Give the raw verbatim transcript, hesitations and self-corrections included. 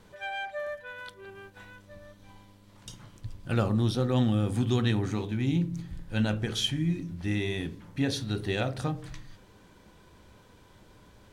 Alors, nous allons vous donner aujourd'hui un aperçu des pièces de théâtre